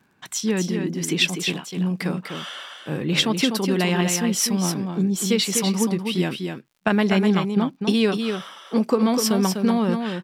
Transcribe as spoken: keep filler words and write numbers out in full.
partie euh, de, de ces chantiers-là. Et donc, euh, euh, les chantiers autour de l'aération, ils sont euh, initiés chez Sandro depuis euh, pas mal d'années maintenant. Et euh, on commence maintenant... Euh,